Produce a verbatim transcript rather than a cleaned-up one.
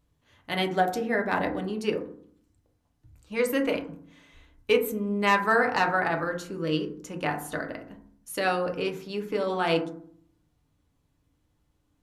And I'd love to hear about it when you do. Here's the thing. It's never, ever, ever too late to get started. So if you feel like